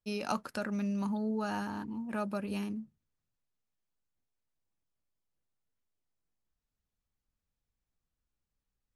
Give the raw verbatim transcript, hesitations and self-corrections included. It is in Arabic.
اكتر من ما هو رابر يعني.